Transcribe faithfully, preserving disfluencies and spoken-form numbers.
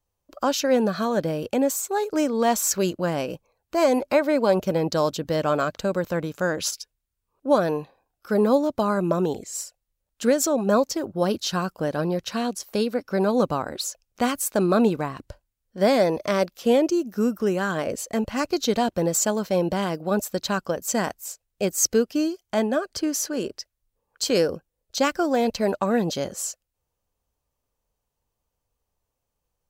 usher in the holiday in a slightly less sweet way. Then everyone can indulge a bit on October thirty-first. one. Granola bar mummies. Drizzle melted white chocolate on your child's favorite granola bars. That's the mummy wrap. Then add candy googly eyes and package it up in a cellophane bag once the chocolate sets. It's spooky and not too sweet. two. Jack-o'-lantern oranges.